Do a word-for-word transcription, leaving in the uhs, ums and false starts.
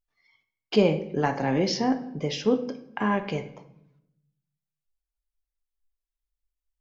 que la travessa de sud a aquest.